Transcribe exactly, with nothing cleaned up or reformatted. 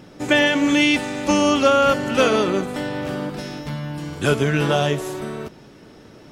Family full of love, another life